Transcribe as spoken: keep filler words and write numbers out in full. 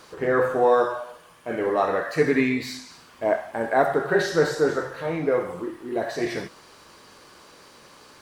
prepare for, and there were a lot of activities. Uh, and after Christmas, there's a kind of re- relaxation.